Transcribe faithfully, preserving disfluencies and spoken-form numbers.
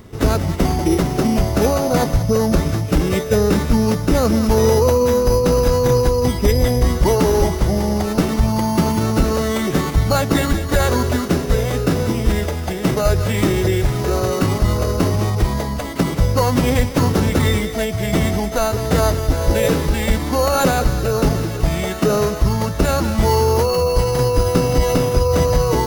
Di corazón kita tutamo que oh mas eu espero que o tempo vai direção somente obriguei sem te juntar nesse coração que tanto te amou.